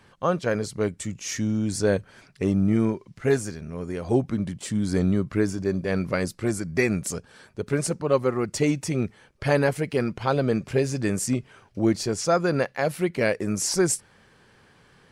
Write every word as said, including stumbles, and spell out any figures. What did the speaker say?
on Johannesburg to choose uh, a new president, or they are hoping to choose a new president and vice presidents. The principle of a rotating Pan-African Parliament presidency, which uh, Southern Africa insists